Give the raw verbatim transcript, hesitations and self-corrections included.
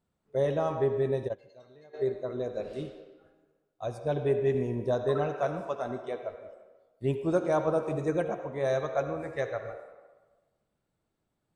पहला बेबे ने जट कर लिया, फिर कर लिया दर्जी। अजकल बेबे मीमजादे नाल कल नूं पता नहीं क्या करती। रिंकू का क्या पता तीन जगह टप के आया वा, कल उन्हें क्या करना।